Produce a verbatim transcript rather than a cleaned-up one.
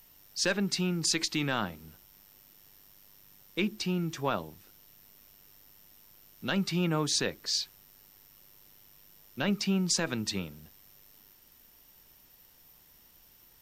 seventeen sixty-nine, eighteen twelve, nineteen oh six, nineteen seventeen.